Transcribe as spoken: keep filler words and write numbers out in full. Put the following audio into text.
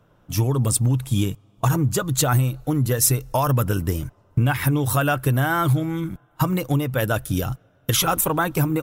जोड़ मजबूत किए और हम जब चाहें उन जैसे और बदल दें। नहनु खलकनाहुम, हमने उन्हें पैदा किया। इरशाद फरमाया कि हमने